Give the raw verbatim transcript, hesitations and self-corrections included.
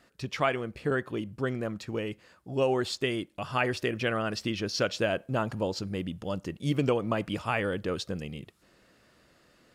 to try to empirically bring them to a lower state, a higher state of general anesthesia such that non-convulsive may be blunted, even though it might be higher a dose than they need.